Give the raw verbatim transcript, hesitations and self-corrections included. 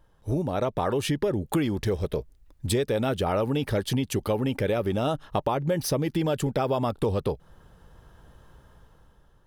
હું મારા પાડોશી પર ઉકળી ઉઠ્યો હતો, જે તેના જાળવણી ખર્ચની ચૂકવણી કર્યા વિના અપાર્ટમેન્ટ સમિતિમાં ચૂંટાવા માંગતો હતો.